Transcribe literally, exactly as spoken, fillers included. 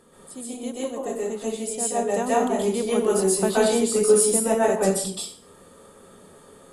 Si l'idée pourrait être préjudiciable à terme à l'équilibre de ce fragile écosystème aquatique.